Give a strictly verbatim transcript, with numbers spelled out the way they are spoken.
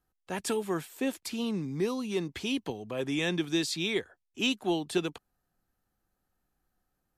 That's over fifteen million people by the end of this year, equal to the